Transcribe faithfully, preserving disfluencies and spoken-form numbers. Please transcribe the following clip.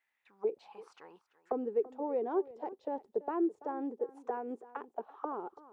rich history, from the Victorian architecture to the bandstand that stands at the heart